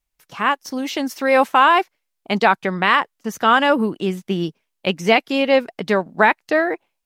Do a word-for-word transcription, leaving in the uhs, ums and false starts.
Cat Solutions three oh five, and Doctor Matt Toscano, who is the executive director